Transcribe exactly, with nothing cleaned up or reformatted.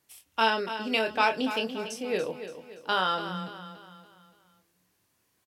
Um, you know, it got me thinking too. Um,